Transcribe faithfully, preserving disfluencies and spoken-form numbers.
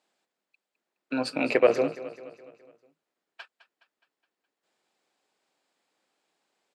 No sé qué pasó.